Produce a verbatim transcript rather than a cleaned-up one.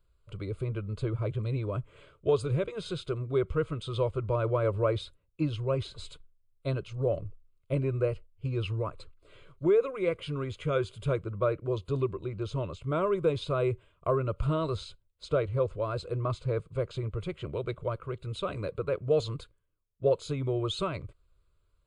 to be offended and to hate him anyway, was that having a system where preference is offered by way of race is racist, and it's wrong, and in that he is right. Where the reactionaries chose to take the debate was deliberately dishonest. Maori, they say, are in a parlous state health-wise and must have vaccine protection. Well, they're quite correct in saying that, but that wasn't what Seymour was saying.